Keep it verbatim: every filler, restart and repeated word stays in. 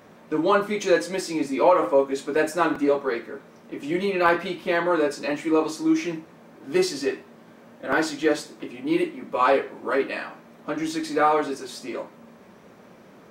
The one feature that's missing is the autofocus, but that's not a deal breaker. If you need an I P camera that's an entry-level solution, this is it. And I suggest if you need it, you buy it right now. one hundred sixty dollars, it's a steal.